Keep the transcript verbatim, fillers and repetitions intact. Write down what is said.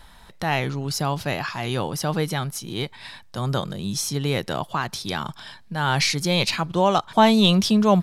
代入消费还有消费降级等等的一系列的话题啊。那时间也差不多了，欢迎听众